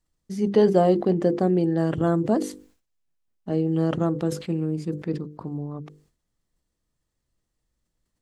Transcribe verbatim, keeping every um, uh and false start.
Si te has dado cuenta también las rampas, hay unas rampas que uno dice, pero ¿cómo va?